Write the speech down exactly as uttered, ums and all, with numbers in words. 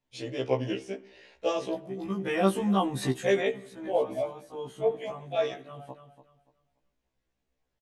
şeyde yapabilirsin. Daha sonra bunu beyaz undan mı seçiyorsun? Evet. Normal. Çok yok. Hayır.